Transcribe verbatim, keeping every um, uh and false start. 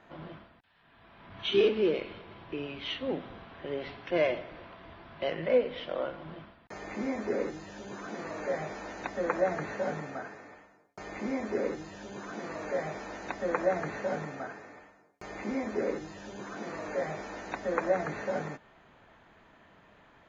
Civil Iisus Hristos, eleison, Civil Iisus Hristos, eleison, Civil Iisus Hristos, eleison, Civil Iisus Hristos, eleison.